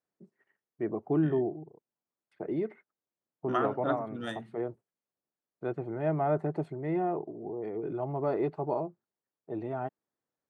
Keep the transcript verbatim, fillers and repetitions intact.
بيبقى إمم. كلّه فقير، ما كلّه عدا عبارة التلاتة في عن المِيّة. حرفيًا تلاتة في المِيّة ما عدا تلاتة في المِيّة واللي هُم بقى إيه طبقة اللي هي عا